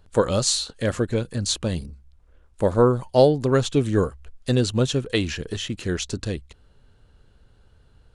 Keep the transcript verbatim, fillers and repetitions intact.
For us, Africa and Spain. For her, all the rest of Europe, and as much of Asia as she cares to take.